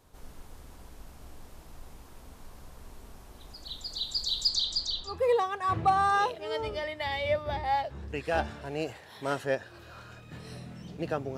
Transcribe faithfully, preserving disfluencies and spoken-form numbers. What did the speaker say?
Aku kehilangan abang. Jangan tinggalin ayah, Bang. Rika, Ani, maaf ya. Ini kampung